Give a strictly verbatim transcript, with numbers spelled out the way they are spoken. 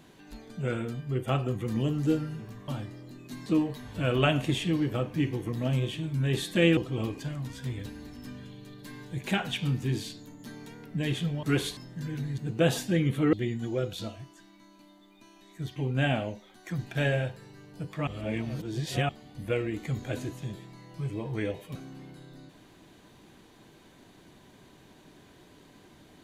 Uh, we've had them from London, right. so uh, Lancashire, we've had people from Lancashire, and they stay at local hotels here. The catchment is nationwide. Bristol really is the best thing for being the website, because people now compare the price. It's very competitive with what we offer.